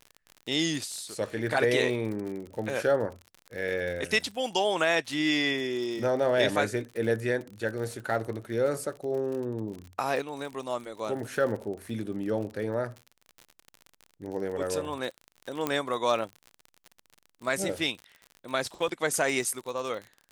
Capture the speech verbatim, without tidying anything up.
Isso. Só que ele Cara, tem... que... Como é. chama? É... Ele tem tipo um dom, né? De... Não, não, é. Ele mas faz... ele, ele é diagnosticado quando criança com... Ah, eu não lembro o nome agora. Como chama que o filho do Mion tem lá? Não vou lembrar Putz, agora. Eu não, le... eu não lembro agora. Mas é. enfim. Mas quando que vai sair esse do Contador?